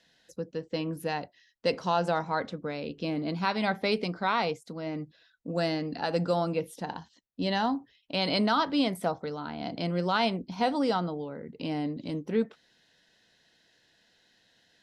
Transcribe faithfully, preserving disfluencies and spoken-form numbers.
with the things that that cause our heart to break, and and having our faith in Christ when when uh, the going gets tough, you know, and and not being self-reliant and relying heavily on the Lord and and through